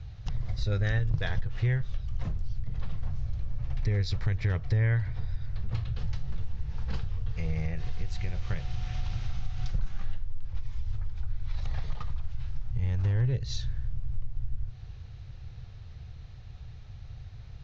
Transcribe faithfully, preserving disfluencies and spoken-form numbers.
So then back up here, there's a printer up there, and it's gonna print. And there it is.